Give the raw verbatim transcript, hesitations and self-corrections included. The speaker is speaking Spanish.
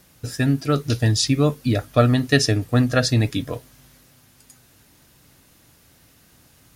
Centro defensivo y actualmente se encuentra sin equipo.